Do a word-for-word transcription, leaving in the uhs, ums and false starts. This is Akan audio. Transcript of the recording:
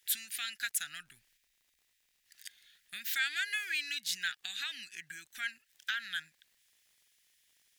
tumfa nkata no do. Mframa no wi no gina ohamu eduekwan anan.